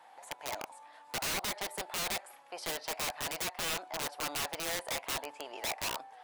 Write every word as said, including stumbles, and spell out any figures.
some panels. For all of our tips and products, be sure to check out Condi dot com and watch more of my videos at Condi T V dot com.